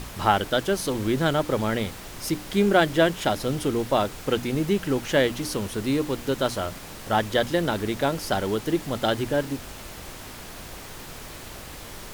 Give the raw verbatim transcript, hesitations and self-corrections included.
भारताच्या संविधानाप्रमाणें सिक्कीम राज्यांत शासन चलोवपाक प्रतिनिधीक लोकशायेची संसदीय पद्दत आसा, राज्यांतल्या नागरिकांक सार्वत्रिक मताधिकार दितात.